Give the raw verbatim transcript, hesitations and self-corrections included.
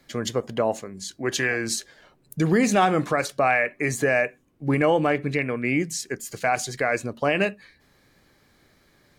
championship about the Dolphins, which is the reason I'm impressed by it is that we know what Mike McDaniel needs. It's the fastest guys on the planet.